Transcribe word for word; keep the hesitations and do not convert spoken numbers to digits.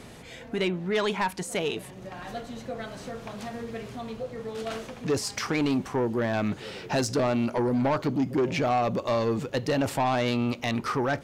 who they really have to save. I'd like to just go around the circle and have everybody tell me what your role was. This training program has done a remarkably good job of identifying and correcting